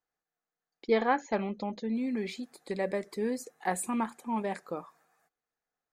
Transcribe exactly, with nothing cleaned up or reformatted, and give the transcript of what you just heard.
Pierras a longtemps tenu le gîte de la Batteuse à Saint-Martin-en-Vercors.